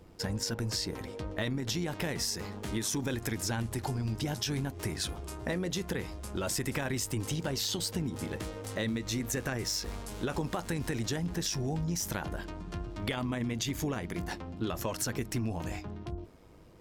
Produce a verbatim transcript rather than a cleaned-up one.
senza pensieri. M G H S, il S U V elettrizzante come un viaggio inatteso. M G tre, la city car istintiva e sostenibile. M G Z S, la compatta intelligente su ogni strada. Gamma M G Full Hybrid, la forza che ti muove.